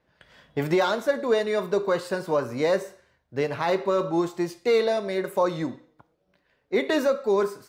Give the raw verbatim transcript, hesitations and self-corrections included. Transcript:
If the answer to any of the questions was yes, then HyperBoost is tailor-made for you. It is a course